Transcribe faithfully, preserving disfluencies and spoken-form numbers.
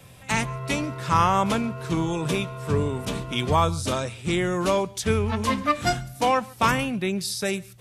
Acting calm and cool, he proved he was a hero too, for finding safe